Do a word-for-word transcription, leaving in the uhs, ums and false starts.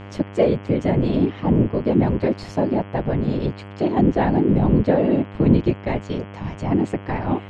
축제 이틀 전이 한국의 명절 추석이었다 보니 이 축제 현장은 명절 분위기까지 더하지 않았을까요?